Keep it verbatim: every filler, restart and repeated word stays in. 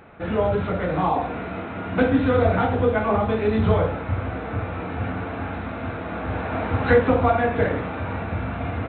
You on the second half. Making sure that Hattiesburg are not having any joy. Christopher Nete.